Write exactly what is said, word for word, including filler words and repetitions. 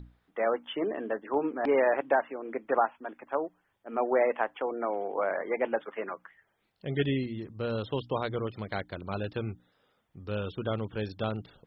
ጉዳዮችን እንደዚሁም የህዳሴውን ግድብ አስመልክተው መወያየታቸውን ነው የገለጹት። ሄኖክ እንግዲህ በሶስቱ ሀገሮች መካከል ማለትም በሱዳኑ ፕሬዝዳንት